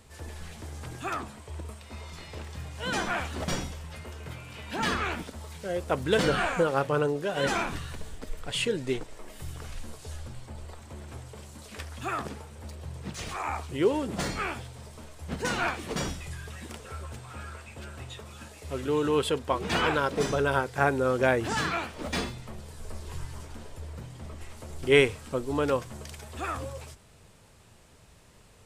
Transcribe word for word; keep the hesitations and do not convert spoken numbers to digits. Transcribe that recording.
Ay, tablad ah. Nakapanangga eh. Ka-shield eh. Yun. Paglulusob pang natin balahatan, no guys. Okay, pag umano.